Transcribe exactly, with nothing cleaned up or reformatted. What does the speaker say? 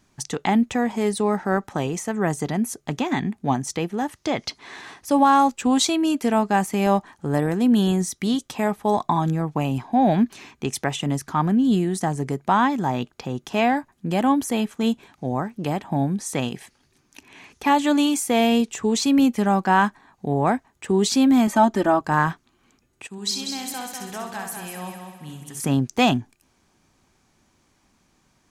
to enter his or her place of residence again once they've left it. So while 조심히 들어가세요 literally means be careful on your way home, the expression is commonly used as a goodbye like take care, get home safely, or get home safe. Casually say 조심히 들어가 or 조심해서 들어가. 조심해서 들어가세요 means the same thing.